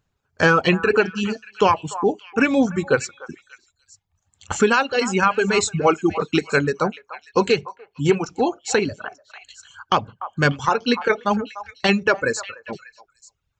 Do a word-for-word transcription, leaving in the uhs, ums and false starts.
Enter करती है तो आप उसको रिमूव भी कर सकते हैं। फिलहाल गाइस यहाँ पे मैं इस बॉल के ऊपर क्लिक कर लेता हूँ। ओके, ये मुझको सही लग रहा है। अब मैं बाहर क्लिक करता हूँ, एंटर प्रेस करता हूँ।